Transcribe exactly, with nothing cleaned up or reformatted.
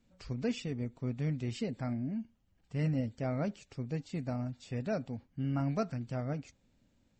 chubda shebe kodun deshe tang, tene gyaga ki chubda chidang chedadu, nangba tang gyaga ki